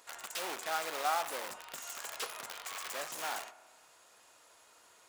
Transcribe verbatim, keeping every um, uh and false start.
Oh, can I get a live though? Guess not.